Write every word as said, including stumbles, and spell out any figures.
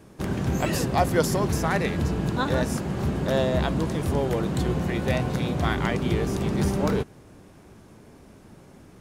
I'm, I feel so excited. Uh-huh. Yes, uh, I'm looking forward to presenting my ideas in this forum.